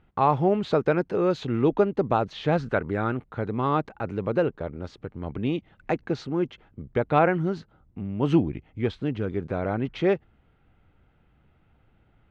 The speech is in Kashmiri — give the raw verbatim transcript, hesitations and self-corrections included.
آہوم سلطنت ٲس لوٗکن تہٕ بادشاہس درمِیان خدمات ادلہٕ بدل کرنس پیٹھ مبنی اکہِ قٕسمٕچ بٮ۪گارن ہٕنٛز موٚضوٗرۍ یۄس نہٕ جٲگیردارانہٕ چھےٚ۔